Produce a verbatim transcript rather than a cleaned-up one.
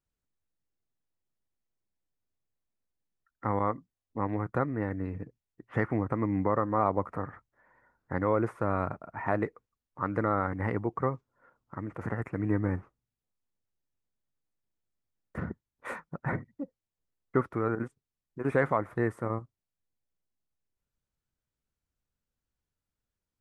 هو هو مهتم يعني، شايفه مهتم من بره الملعب اكتر. يعني هو لسه حالق، عندنا نهائي بكره، عامل تسريحة لامين يامال. شفته لسه، لسه شايفه على الفيس اه.